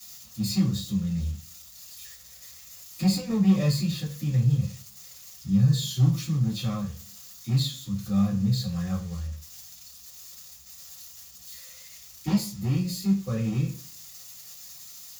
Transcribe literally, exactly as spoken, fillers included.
किसी वस्तु में नहीं, किसी में भी ऐसी शक्ति नहीं है। यह सूक्ष्म विचार इस उद्गार में समाया हुआ है। इस देह से परे